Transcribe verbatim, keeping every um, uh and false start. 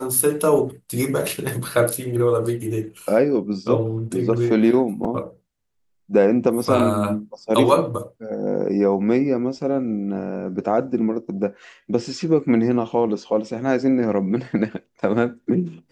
ستة وتجيب أكل ب خمسين جنيه ولا مية جنيه ايوه بالظبط أو ميتين بالظبط في جنيه اليوم اه. ف... ده انت ف... مثلا أو مصاريفك وجبة. آه، يومية مثلا آه، بتعدي المرتب ده. بس سيبك من هنا خالص خالص، احنا عايزين نهرب من هنا تمام.